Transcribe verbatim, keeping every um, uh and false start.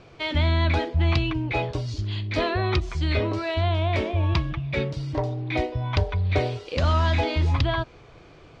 And everything else turns to gray. Yours is the